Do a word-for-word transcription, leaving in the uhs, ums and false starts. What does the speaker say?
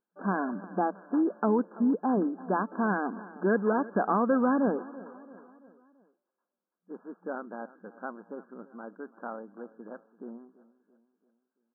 That's C O T A dot com. Good luck to all the runners. This is John Baxter. Conversation with my good colleague Richard Epstein.